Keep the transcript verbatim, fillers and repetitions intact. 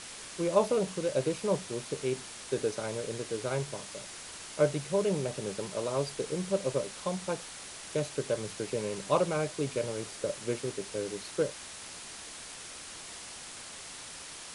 We also included additional tools to aid the designer in the design process. Our decoding mechanism allows the input of a complex gesture demonstration and automatically generates the visual declarative script.